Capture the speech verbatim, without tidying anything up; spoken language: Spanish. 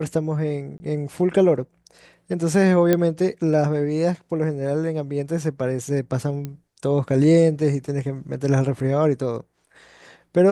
estamos en, en full calor. Entonces, obviamente, las bebidas por lo general en ambientes se parece, pasan todos calientes y tienes que meterlas al refrigerador y todo. Pero